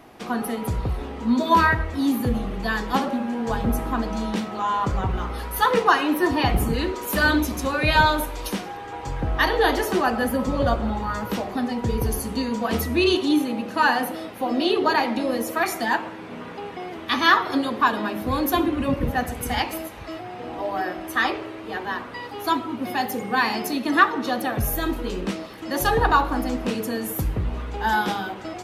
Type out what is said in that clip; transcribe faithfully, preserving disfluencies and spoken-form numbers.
content more easily than other people who are into comedy, blah blah blah. Some people are into hair too, some tutorials. I don't know, I just feel like there's a whole lot more for content creators to do, but it's really easy because for me, what I do is, first step, I have a notepad on my phone. Some people don't prefer to text or type, yeah, that. Some people prefer to write, so you can have a jotter or something. There's something about content creators uh,